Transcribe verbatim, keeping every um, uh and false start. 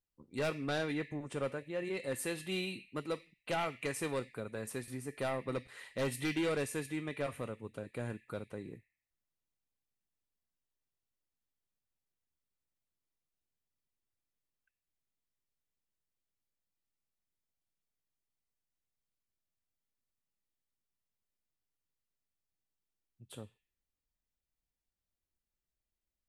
यार मैं ये पूछ रहा था कि यार ये एसएसडी मतलब क्या कैसे वर्क करता है, एसएसडी से क्या मतलब, एचडीडी और एसएसडी में क्या फर्क होता है, क्या हेल्प करता है ये? अच्छा।